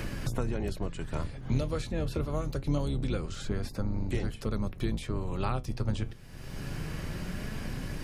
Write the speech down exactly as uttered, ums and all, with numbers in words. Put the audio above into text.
W Stadionie Smoczyka. No właśnie obserwowałem taki mały jubileusz. Jestem Pięć. dyrektorem od pięciu lat i to będzie